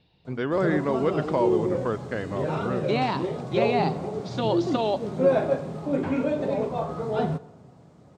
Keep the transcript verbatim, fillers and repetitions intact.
They really didn't know what to call it when it first came out. Really. Yeah, yeah, yeah. So, so.